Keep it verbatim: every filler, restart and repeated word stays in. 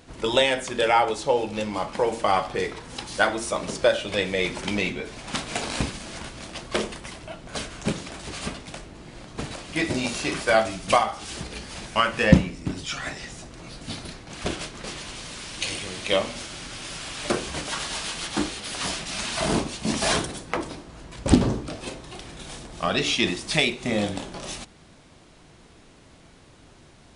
the Lancer that I was holding in my profile pic, that was something special they made for me. But getting these shits out of these boxes aren't that easy. Let's try this. Okay, here we go. Oh, this shit is taped in.